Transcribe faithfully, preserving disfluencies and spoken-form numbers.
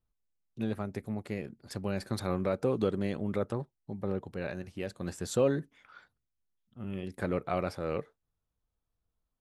El elefante como que se pone a descansar un rato, duerme un rato como para recuperar energías con este sol, eh, el calor abrasador.